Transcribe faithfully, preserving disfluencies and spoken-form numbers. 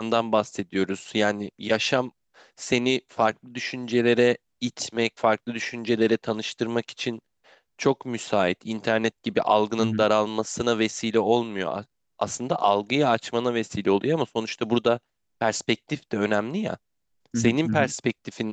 yaşamından bahsediyoruz. Yani yaşam seni farklı düşüncelere itmek, farklı düşüncelere tanıştırmak için çok müsait. İnternet gibi Hı algının hı. daralmasına vesile olmuyor. A- Aslında algıyı açmana vesile oluyor ama sonuçta burada perspektif de önemli ya. Hı hı. Senin Hı hı. perspektifin